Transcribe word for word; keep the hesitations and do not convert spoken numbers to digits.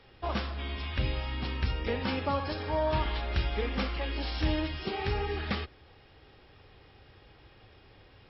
跟你保证过，给你看这世界。